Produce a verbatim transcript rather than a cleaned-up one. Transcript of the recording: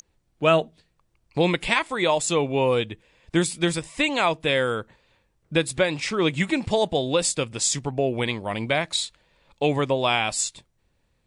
Well, well, McCaffrey also would. There's there's a thing out there that's been true. Like, you can pull up a list of the Super Bowl winning running backs over the last